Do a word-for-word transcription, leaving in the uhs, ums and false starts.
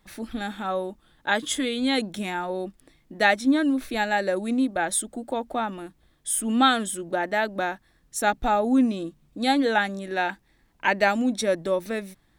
Ƒuxlẽhawo, atsɔe nye gɛawo. Da dzi nye nufiala le Winneba sukukɔkɔa me. Sumanzu Gbadagba, Sapawuni nye lãnyila. Adamu dze dɔ vevi.